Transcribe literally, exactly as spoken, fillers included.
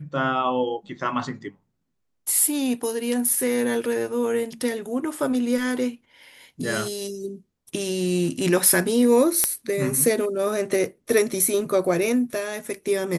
o quizá más íntimo. Sí, podrían ser alrededor entre algunos familiares Ya. y, y, y los amigos deben Ujú. ser unos entre treinta y cinco a cuarenta efectivamente.